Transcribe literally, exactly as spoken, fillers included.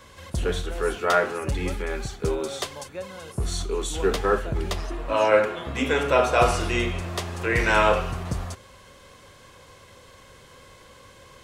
Especially the first drive on defense, it was, it was, it was scripted perfectly. Our defense stops South Sadiq, three and out.